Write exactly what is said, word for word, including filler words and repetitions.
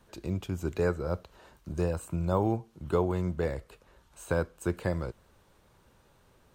into the desert, "There's no going back," said the camel.